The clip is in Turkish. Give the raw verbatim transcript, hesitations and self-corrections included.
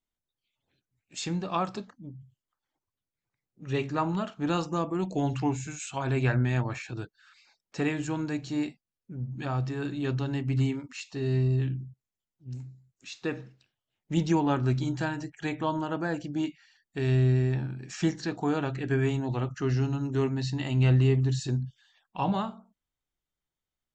Şimdi artık reklamlar biraz daha böyle kontrolsüz hale gelmeye başladı. Televizyondaki ya da, ya da ne bileyim işte işte videolardaki, internetteki reklamlara belki bir eee, filtre koyarak ebeveyn olarak çocuğunun görmesini engelleyebilirsin. Ama